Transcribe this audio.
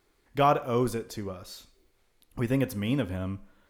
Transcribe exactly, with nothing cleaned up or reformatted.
God owes it to us. We think it's mean of him